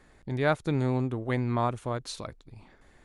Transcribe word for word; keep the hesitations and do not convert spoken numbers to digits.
In the afternoon, the wind modified slightly.